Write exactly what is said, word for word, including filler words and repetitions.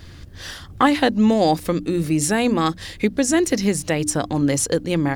I heard more from Uwe Zehmer, who presented his data on this at the American